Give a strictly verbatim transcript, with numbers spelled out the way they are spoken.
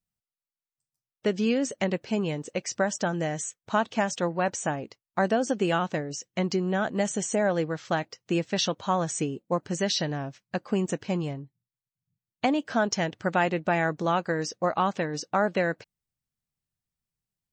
The views and opinions expressed on this podcast or website are those of the authors and do not necessarily reflect the official policy or position of A Queen's Opinion. Any content provided by our bloggers or authors are of their opinion.